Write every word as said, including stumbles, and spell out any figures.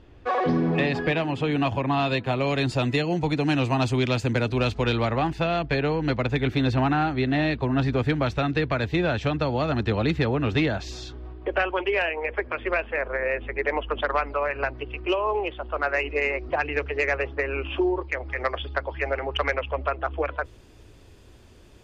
Esperamos hoy una jornada de calor en Santiago, un poquito menos van a subir las temperaturas por el Barbanza, pero me parece que el fin de semana viene con una situación bastante parecida. Xoan Taboada, Meteo Galicia, buenos días. ¿Qué tal? Buen día. En efecto, así va a ser. Eh, seguiremos conservando el anticiclón, esa zona de aire cálido que llega desde el sur, que aunque no nos está cogiendo ni mucho menos con tanta fuerza